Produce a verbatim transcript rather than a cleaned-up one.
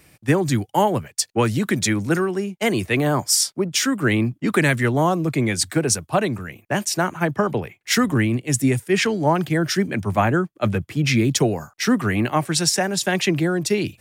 They'll do all of it, while you can do literally anything else. With TruGreen, you can have your lawn looking as good as a putting green. That's not hyperbole. TruGreen is the official lawn care treatment provider of the P G A Tour. TruGreen offers a satisfaction guarantee,